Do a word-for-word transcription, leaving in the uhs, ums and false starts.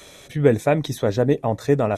Plus belle femme qui soit jamais entrée dans la